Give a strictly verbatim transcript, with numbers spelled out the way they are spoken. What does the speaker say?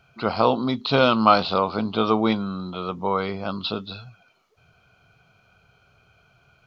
"To help me turn myself into the wind," the boy answered.